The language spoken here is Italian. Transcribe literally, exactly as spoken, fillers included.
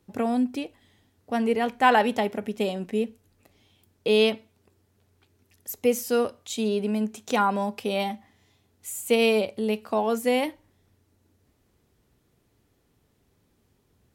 pronti, quando in realtà la vita ha i propri tempi e spesso ci dimentichiamo che se le cose